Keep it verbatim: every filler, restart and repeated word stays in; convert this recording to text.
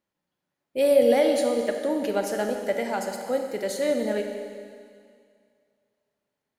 E L L soovitab tungivalt seda mitte teha, sest kontide söömine võib